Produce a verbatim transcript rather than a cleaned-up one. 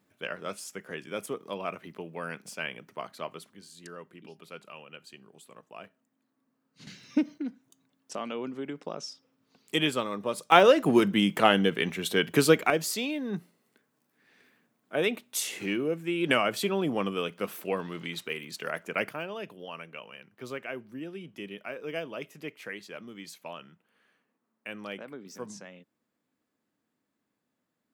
there. That's the crazy. That's what a lot of people weren't saying at the box office because zero people besides Owen have seen Rules Don't Fly. It's on Owen Voodoo Plus. It is on Owen Plus. I like would be kind of interested because like I've seen, I think two of the no, I've seen only one of the like the four movies Beatty's directed. I kind of like want to go in because like I really didn't. I like I liked Dick Tracy. That movie's fun, and like that movie's from, insane.